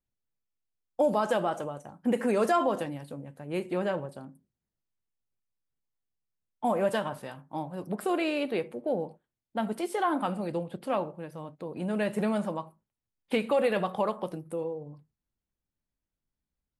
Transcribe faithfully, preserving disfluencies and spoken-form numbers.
어, 맞아, 맞아, 맞아. 근데 그 여자 버전이야, 좀 약간, 예, 여자 버전. 어, 여자 가수야. 어, 그래서 목소리도 예쁘고, 난 그 찌질한 감성이 너무 좋더라고. 그래서 또 이 노래 들으면서 막 길거리를 막 걸었거든, 또.